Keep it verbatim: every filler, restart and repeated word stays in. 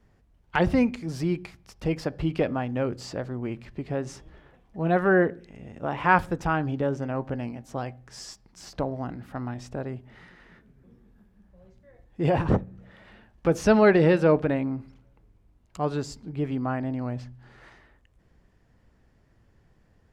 I think Zeke takes a peek at my notes every week because whenever, like half the time he does an opening, it's like s- stolen from my study. Yeah. But similar to his opening, I'll just give you mine anyways.